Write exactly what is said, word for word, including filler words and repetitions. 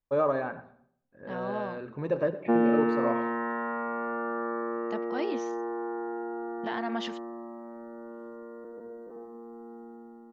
صغيرة يعني. آه اه. الكوميديا بتاعتها حلوة قوي بصراحة. طب كويس. لا انا ما شفت.